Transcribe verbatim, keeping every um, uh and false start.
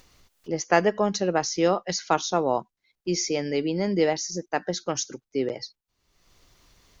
L'estat de conservació és força bo i s'hi endevinen diverses etapes constructives.